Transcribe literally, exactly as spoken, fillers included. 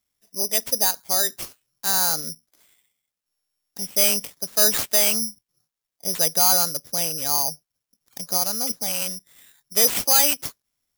we'll get to that part. Um, I think the first thing is I got on the plane, y'all. I got on the plane. This flight